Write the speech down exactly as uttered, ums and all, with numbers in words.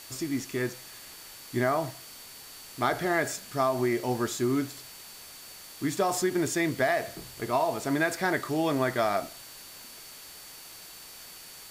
See these kids, you know, my parents probably oversoothed. We used to all sleep in the same bed, like all of us. I mean, that's kind of cool and like a